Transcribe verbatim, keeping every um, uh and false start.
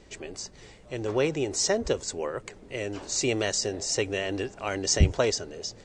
And the way the incentives work, and C M S and Cigna are in the same place on this,